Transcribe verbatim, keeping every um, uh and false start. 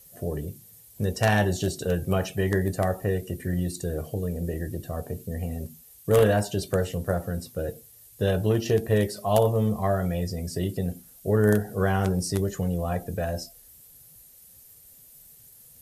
forty. And the Tad is just a much bigger guitar pick if you're used to holding a bigger guitar pick in your hand. Really, that's just personal preference, but the Blue Chip picks, all of them are amazing. So you can order around and see which one you like the best.